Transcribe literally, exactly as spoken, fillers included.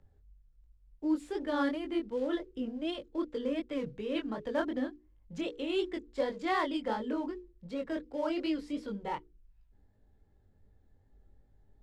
उस गाने दे बोल इन्ने उतले ते बेमतलब न जे एह् इक चर्जै आह्‌ली गल्ल होग जेकर कोई बी उस्सी सुनदा ऐ।